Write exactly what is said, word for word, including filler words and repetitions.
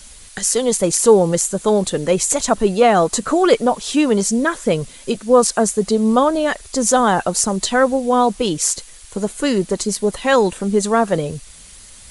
As soon as they saw Mister Thornton, they set up a yell. To call it not human is nothing. It was as the demoniac desire of some terrible wild beast for the food that is withheld from his ravening.